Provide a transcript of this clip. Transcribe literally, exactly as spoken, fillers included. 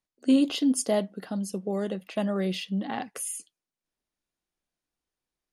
Leech instead becomes a ward of Generation X.